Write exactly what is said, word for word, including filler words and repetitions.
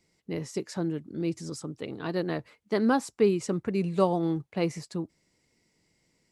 you know, six hundred meters or something. I don't know. There must be some pretty long places to